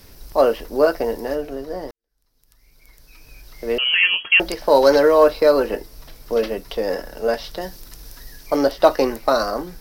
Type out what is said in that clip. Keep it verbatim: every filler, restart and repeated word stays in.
I was working at Knowsley then. It was twenty-four when the Royal Shows was at uh, Leicester, on the Stocking Farm.